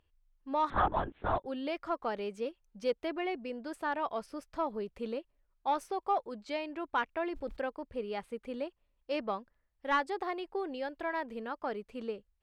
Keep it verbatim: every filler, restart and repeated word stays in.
ମହାବଂଶ ଉଲ୍ଲେଖ କରେ ଯେ, ଯେତେବେଳେ ବିନ୍ଦୁସାର ଅସୁସ୍ଥ ହୋଇଥିଲେ, ଅଶୋକ ଉଜ୍ଜୈନରୁ ପାଟଳୀପୁତ୍ରକୁ ଫେରିଆସିଥିଲେ ଏବଂ ରାଜଧାନୀକୁ ନିୟନ୍ତ୍ରଣାଧୀନ କରିଥିଲେ ।